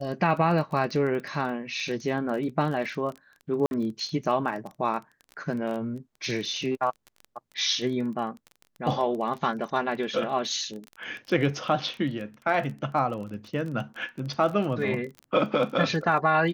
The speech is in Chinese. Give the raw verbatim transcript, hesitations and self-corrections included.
呃，大巴的话就是看时间的，一般来说，如果你提早买的话，可能只需要十英镑，然后往返的话那就是二十。这个差距也太大了，我的天哪，能差这么多？对，但是大巴